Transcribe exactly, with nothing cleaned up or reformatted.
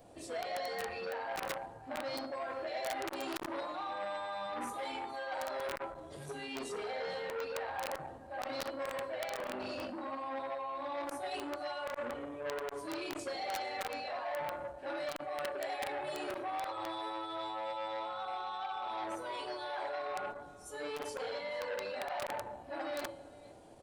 Chariot, coming forth, bear me home, sing low. Sweet chariot, coming forth, bear me home, swing low. Sweet chariot, coming forth, bear me home, swing low. Sweet chariot, coming.